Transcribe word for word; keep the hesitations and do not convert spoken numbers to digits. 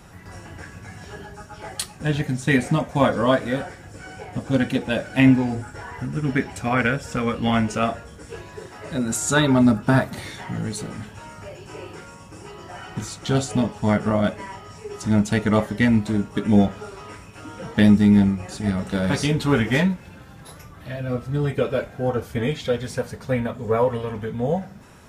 As you can see, it's not quite right yet. I've got to get that angle a little bit tighter so it lines up. And the same on the back. Where is it? It's just not quite right. So I'm going to take it off again, do a bit more bending and see how it goes. Back into it again. And I've nearly got that quarter finished. I just have to clean up the weld a little bit more.